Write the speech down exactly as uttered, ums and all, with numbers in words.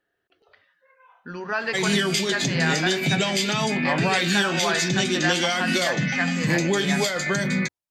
Lurralde konektibitate aldarrikatzen zuen herri elkargoa eskatzera pasaria izatera.